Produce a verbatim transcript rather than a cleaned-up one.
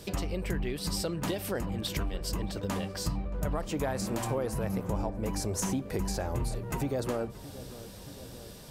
To introduce some different instruments into the mix. I brought you guys some toys that I think will help make some sea pig sounds. If you guys want to